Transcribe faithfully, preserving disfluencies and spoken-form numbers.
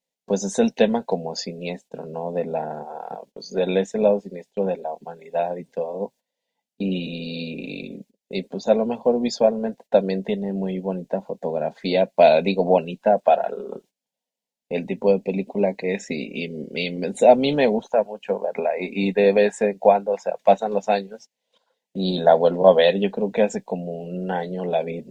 pues es el tema como siniestro, ¿no? De la, pues del ese lado siniestro de la humanidad y todo. Y, y pues a lo mejor visualmente también tiene muy bonita fotografía para, digo, bonita para el, el tipo de película que es y, y- y me- a mí me gusta mucho verla y, y de vez en cuando, o sea, pasan los años y la vuelvo a ver. Yo creo que hace como un año la vi